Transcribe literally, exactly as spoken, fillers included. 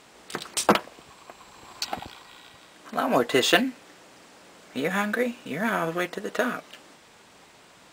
Hello, Mortician. Are you hungry? You're all the way to the top.